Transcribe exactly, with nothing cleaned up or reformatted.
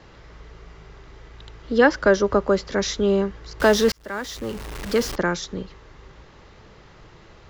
я скажу какой страшнее скажи страшный где страшный